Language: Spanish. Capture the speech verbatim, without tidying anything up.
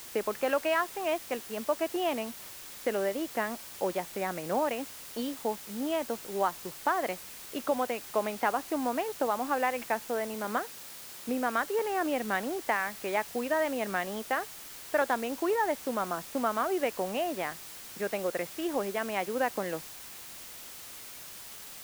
Porque lo que hacen es que el tiempo que tienen se lo dedican o ya sea a menores, hijos, nietos o a sus padres. Y como te comentaba hace un momento, vamos a hablar el caso de mi mamá. Mi mamá tiene a mi hermanita, que ella cuida de mi hermanita, pero también cuida de su mamá. Su mamá vive con ella. Yo tengo tres hijos, ella me ayuda con los